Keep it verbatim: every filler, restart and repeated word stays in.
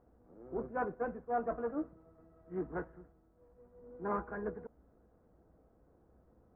పూర్తిగా విశ్రాంతి తీసుకోవాలని చెప్పలేదు. ఈ భ్రష్టు నా కళ్ళెదుట